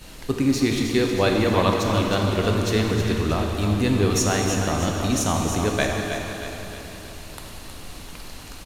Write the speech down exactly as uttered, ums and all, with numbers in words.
സാമ്പത്തിക ശേഷിക്ക് വലിയ വളർച്ച നൽകാൻ ദൃഢനിശ്ചയമെടുത്തിട്ടുള്ള ഇന്ത്യൻ വ്യവസായങ്ങൾക്കാണ് ഈ സാമ്പത്തിക പാക്കേജ്.